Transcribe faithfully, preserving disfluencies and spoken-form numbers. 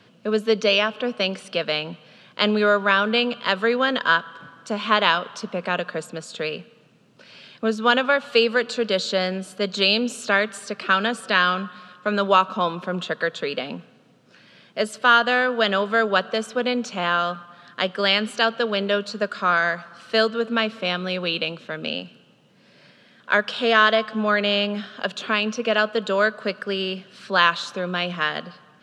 It was the day after Thanksgiving, and we were rounding everyone up to head out to pick out a Christmas tree. It was one of our favorite traditions that James starts to count us down from the walk home from trick-or-treating. As Father went over what this would entail, I glanced out the window to the car, filled with my family waiting for me. Our chaotic morning of trying to get out the door quickly flashed through my head.